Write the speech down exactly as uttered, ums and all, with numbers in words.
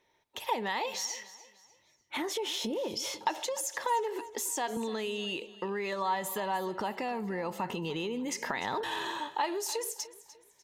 G'day, mate. How's your shit? I've just kind of suddenly realised that I look like a real fucking idiot in this crown. I was just